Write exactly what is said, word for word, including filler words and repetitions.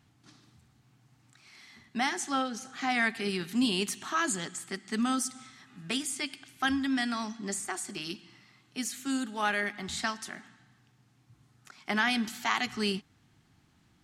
Maslow's hierarchy of needs posits that the most basic fundamental necessity is food, water, and shelter. And I emphatically